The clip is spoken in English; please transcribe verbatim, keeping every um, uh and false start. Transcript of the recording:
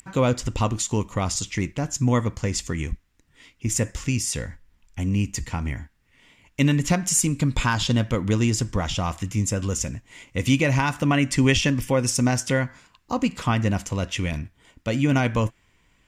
Go out to the public school across the street. That's more of a place for you." He said, "Please, sir, I need to come here." In an attempt to seem compassionate, but really as a brush off, the dean said, "Listen, if you get half the money tuition before the semester, I'll be kind enough to let you in. But you and I both..."